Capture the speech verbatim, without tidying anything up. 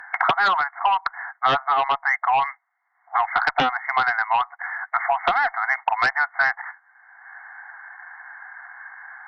להתחבר ולצחוק, ואז ברמת העיקרון זה הופך את האנשים האלה למאוד מפורסמים. אתם יודעים, קומדיות זה